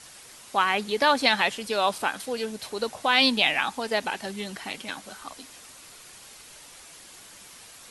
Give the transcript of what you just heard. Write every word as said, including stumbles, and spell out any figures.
划一道线，还是就要反复就是涂的宽一点，然后再把它晕开，这样会好一点。